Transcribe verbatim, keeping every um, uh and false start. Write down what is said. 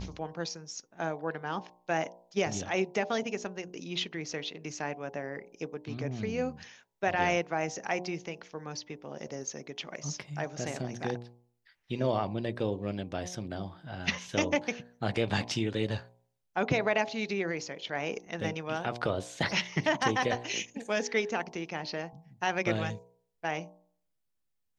of one person's uh, word of mouth. But yes, yeah. I definitely think it's something that you should research and decide whether it would be good mm. for you. But yeah. I advise, I do think for most people, it is a good choice. Okay, I will say it like good. that. You know, I'm going to go run and buy some now. Uh, so I'll get back to you later. Okay, right after you do your research, right? And Thank then you will? Of course. Take care. Well, it's great talking to you, Kasia. Have a good Bye. one. Bye.